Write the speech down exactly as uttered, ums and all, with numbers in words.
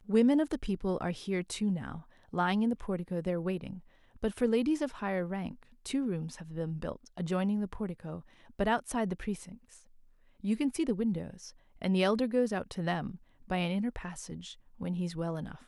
Women of the people are here too now, lying in the portico there waiting, but for ladies of higher rank, two rooms have been built adjoining the portico, but outside the precincts. You can see the windows, and the elder goes out to them by an inner passage when he's well enough.